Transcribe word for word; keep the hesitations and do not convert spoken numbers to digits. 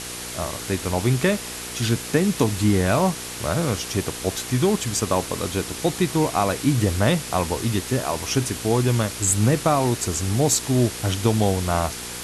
tejto novinke. Čiže tento diel, neviem, či je to podtitul, či by sa dalo povedať, že je to podtitul, ale ideme, alebo idete, alebo všetci pôjdeme z Nepálu cez Moskvu až domov na